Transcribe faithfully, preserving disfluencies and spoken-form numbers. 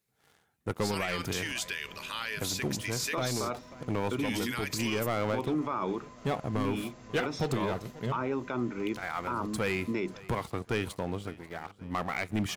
Dan komen wij in terecht. Even domsrecht, Feyenoord. En dan was het dan met pot drie, hè, waren wij toen. Ja, aan mijn hoofd. Ja, pot drie. Ja, ja, we hadden twee prachtige tegenstanders. Dan denk ik, ja, het maakt me eigenlijk niet meer